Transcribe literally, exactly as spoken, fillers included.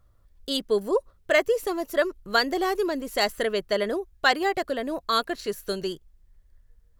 ఈ పువ్వు ప్రతి సంవత్సరం వందలాది మంది శాస్త్రవేత్తలను, పర్యాటకులను ఆకర్షిస్తుంది.